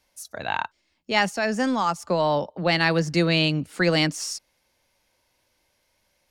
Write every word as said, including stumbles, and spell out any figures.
for that? Yeah. So I was in law school when I was doing freelance